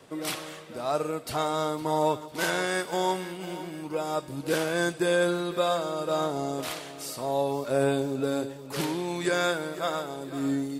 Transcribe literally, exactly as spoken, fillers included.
در تمام عمر عبد دلبرم، سائل کوی علی